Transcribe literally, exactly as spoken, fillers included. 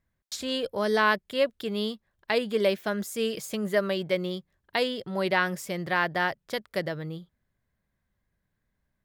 ꯁꯤ ꯑꯣꯂꯥ ꯀꯦꯕꯀꯤꯅꯤ, ꯑꯩꯒꯤ ꯂꯩꯐꯝꯁꯤ ꯁꯤꯡꯖꯃꯩꯗꯅꯤ, ꯑꯩ ꯃꯣꯏꯔꯥꯡ ꯁꯦꯟꯗ꯭ꯔꯥꯗ ꯆꯠꯀꯗꯕꯅꯤ꯫